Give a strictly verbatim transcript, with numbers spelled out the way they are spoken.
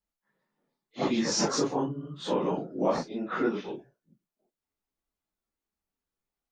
His saxophone solo was incredible.